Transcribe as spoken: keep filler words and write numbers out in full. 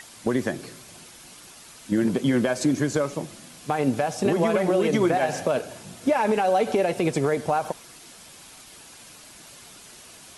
What do you think? You in, you investing in Truth Social? By investing in it, well, I don't really invest, invest, but yeah, I mean, I like it. I think it's a great platform.